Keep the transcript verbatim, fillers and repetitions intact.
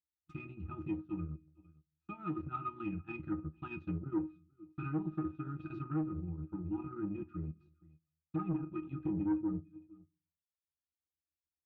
Containing healthy soil. Soil is not only an anchor for plants and roots, but it also serves as a reservoir for water and nutrients. Find out what you can do for